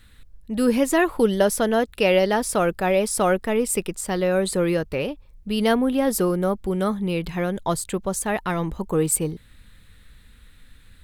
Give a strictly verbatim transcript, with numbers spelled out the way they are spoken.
দুহেজাৰ ষোল্ল চনত কেৰালা চৰকাৰে চৰকাৰী চিকিৎসালয়ৰ জৰিয়তে বিনামূলীয়া যৌন পুনঃনিৰ্ধাৰণ অস্ত্ৰোপচাৰ আৰম্ভ কৰিছিল।